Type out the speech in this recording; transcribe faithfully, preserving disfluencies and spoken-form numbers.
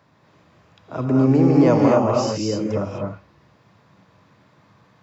Обними меня, мама Света.